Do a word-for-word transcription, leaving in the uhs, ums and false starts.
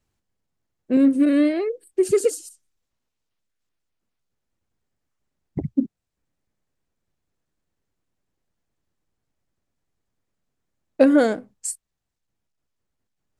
Uhum. Aham.